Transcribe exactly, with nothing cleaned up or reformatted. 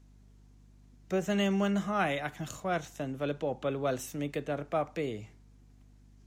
Byddwn i'n mwynhau ac yn chwerthin fel y bobl welsom mi gyda'r babi.